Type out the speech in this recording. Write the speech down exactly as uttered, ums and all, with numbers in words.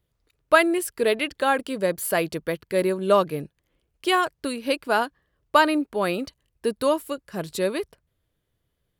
پنٛنِس credit card کہِ web سائٹہِ پٮ۪ٹھ کٔرِو لاگ اِن۔ کیٛاہ تُہۍ ہیٚکوا پنٕنۍ پوینٛٹ تہٕ تحفہٕ خرچٲوِتھ؟